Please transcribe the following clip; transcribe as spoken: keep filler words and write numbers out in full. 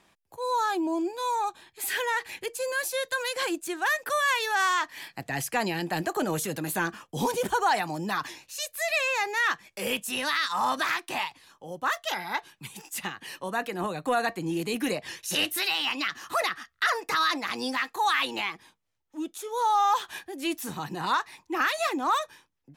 怖いもんな。そらうちの姑が一番怖いわ。確かにあんたんとこのお姑さん鬼ババアやもんな。失礼やな。うちはお化け。お化け？みっちゃん、お化けの方が怖がって逃げていくで。失礼やな。ほなあんたは何が怖いねん。うちは実はな、なんやの